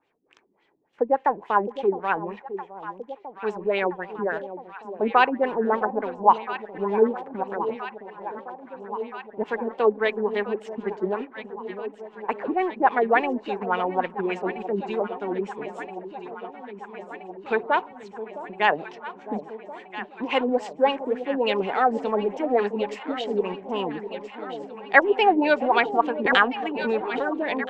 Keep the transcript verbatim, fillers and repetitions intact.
Forget that five K run was way over here. My body didn't remember how to walk or move properly. I forget those regular visits to the gym. I couldn't get my running shoes on a lot of days or even do up the races. Push-ups? Forget it. I had no strength or feeling in my arms, and when I did, I was in excruciating pain. Everything I knew about myself as an athlete moved further and